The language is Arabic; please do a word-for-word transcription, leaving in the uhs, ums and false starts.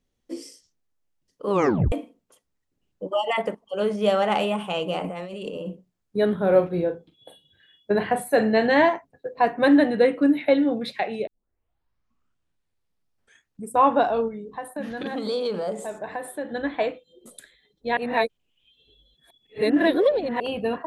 ولا تكنولوجيا ولا اي حاجة، هتعملي ايه؟ يا نهار ابيض، ده انا حاسه ان انا هتمنى ان ده يكون حلم ومش حقيقه. دي صعبه قوي، حاسه ان انا ليه بس؟ هبقى حاسه ان انا حياتي يعني هي- ايه ده، انا